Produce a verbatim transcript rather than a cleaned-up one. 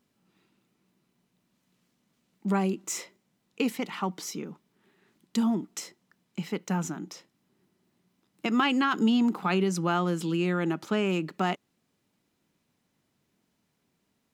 Write if it helps you. Don't if it doesn't. It might not meme quite as well as Lear in a Plague, but